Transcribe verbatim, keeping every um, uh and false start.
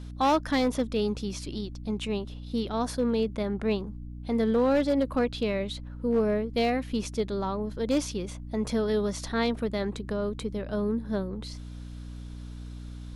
all kinds of dainties to eat and drink he also made them bring, and the lords and the courtiers who were there feasted along with Odysseus until it was time for them to go to their own homes.